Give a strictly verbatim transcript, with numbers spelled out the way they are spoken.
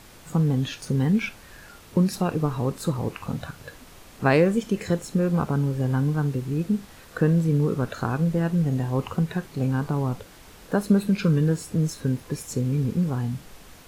von Mensch zu Mensch, und zwar über Haut-zu-Haut-Kontakt. Weil sich die Kretzmilben aber nur sehr langsam bewegen, können sie nur übertragen werden, wenn der Hautkontakt länger dauert. Das müssen schon mindestens fünf bis zehn Minuten sein.